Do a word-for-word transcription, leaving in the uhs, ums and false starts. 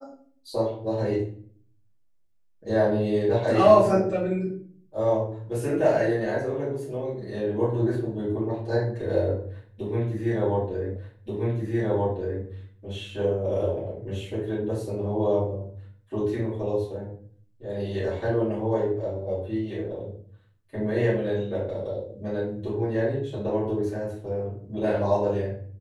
صح، ده حقيقي. يعني ده حقيقي اه فانت من اه بس انت يعني عايز اقول لك بس ان هو يعني برضه جسمك بيكون محتاج آه، دهون كتيرة برضه يعني دهون كتيرة برضه يعني مش آه، مش فكرة بس ان هو بروتين وخلاص، فاهم؟ يعني حلو ان هو يبقى فيه كمية من ال من الدهون يعني، عشان ده برضه بيساعد في بناء العضل يعني.